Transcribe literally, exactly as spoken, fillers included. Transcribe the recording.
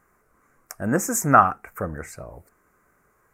And this is not from yourselves.